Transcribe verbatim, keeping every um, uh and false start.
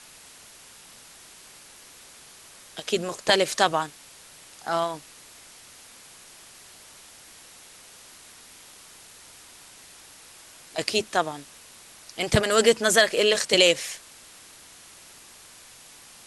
اكيد مختلف طبعا. اه. اكيد طبعا. انت من وجهة نظرك ايه الاختلاف؟